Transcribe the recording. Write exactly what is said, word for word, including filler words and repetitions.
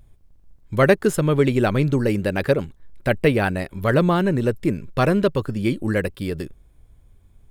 வடக்கு சமவெளியில் அமைந்துள்ள இந்த நகரம் தட்டையான, வளமான நிலத்தின் பரந்த பகுதியை உள்ளடக்கியது.